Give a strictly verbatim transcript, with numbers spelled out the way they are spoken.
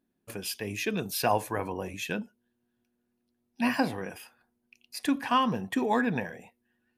manifestation and self-revelation? Nazareth. It's too common, too ordinary.